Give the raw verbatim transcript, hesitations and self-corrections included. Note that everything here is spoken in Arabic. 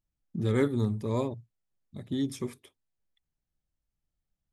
ذا ريفننت، اه اكيد شفته.